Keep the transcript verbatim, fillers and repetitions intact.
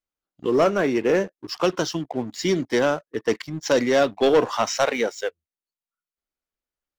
Nolanahi ere, euskaltasun kontzientea eta ekintzailea gogor jazarria zen.